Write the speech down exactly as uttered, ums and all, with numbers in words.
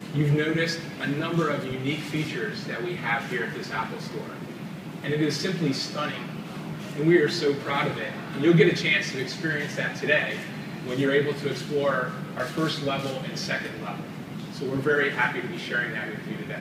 You've noticed a number of unique features that we have here at this Apple Store. And it is simply stunning. And we are so proud of it. And you'll get a chance to experience that today when you're able to explore our first level and second level. So we're very happy to be sharing that with you today.